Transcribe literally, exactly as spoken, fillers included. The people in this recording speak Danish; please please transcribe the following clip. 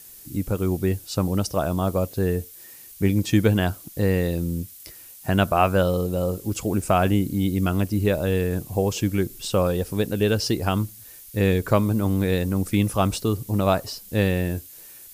i Paris-Roubaix, som understreger meget godt, øh, hvilken type han er. Øh, han har bare været, været utrolig farlig i, i mange af de her øh, hårde cykelløb, så jeg forventer lidt at se ham øh, komme med nogle, øh, nogle fine fremstød undervejs. Øh,